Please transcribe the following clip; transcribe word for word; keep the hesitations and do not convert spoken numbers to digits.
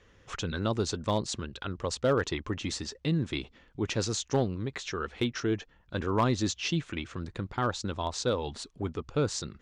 Often another's advancement and prosperity produces envy, which has a strong mixture of hatred and arises chiefly from the comparison of ourselves with the person.